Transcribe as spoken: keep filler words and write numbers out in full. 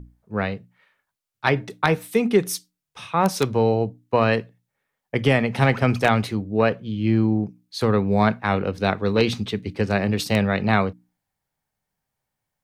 right? I, I think it's possible, but again, it kind of comes down to what you sort of want out of that relationship, because I understand right now